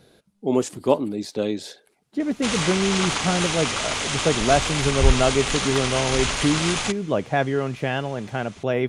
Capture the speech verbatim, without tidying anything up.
almost forgotten these days. Do you ever think of bringing these kind of like uh, just like lessons and little nuggets that you learn all the way to YouTube? Like have your own channel and kind of play